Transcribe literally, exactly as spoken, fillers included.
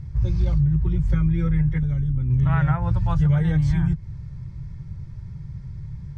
कि आप बिल्कुल ही फैमिली ओरिएंटेड गाड़ी बन गई है ना, वो तो पॉसिबल नहीं है।